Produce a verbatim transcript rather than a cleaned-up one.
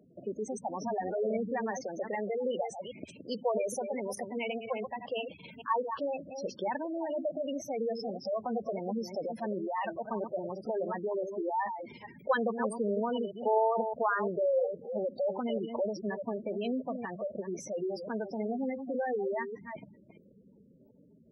Entonces estamos hablando de una inflamación de grandes ligas y por eso tenemos que tener en cuenta que hay que chequear los niveles de triglicéridos, no solo cuando tenemos historia familiar o cuando tenemos problemas de obesidad, cuando consumimos licor, cuando, sobre todo con el licor, es una fuente bien importante de triglicéridos, cuando tenemos un estilo de vida